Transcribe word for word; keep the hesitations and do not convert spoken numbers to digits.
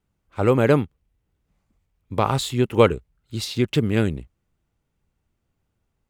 Hello madam, بہٕ آس یوٚت گۄڑٕ۔ یہ سیٹ چھےٚ میٲنۍ۔